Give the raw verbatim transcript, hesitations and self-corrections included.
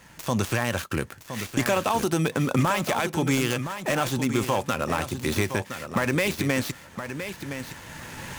van de Vrijdagclub. Je kan het altijd een, een, een maandje uitproberen en als het niet bevalt, nou dan laat je het weer zitten. Maar de meeste mensen...